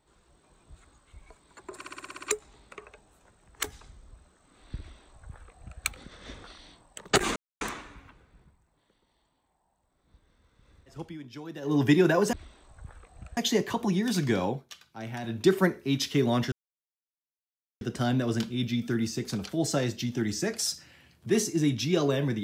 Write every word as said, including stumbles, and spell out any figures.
I hope you enjoyed that little video. That was actually a couple years ago. I had a different H K launcher at the time. That was an A G thirty-six and a full-size G thirty-six. This is a G L M, or the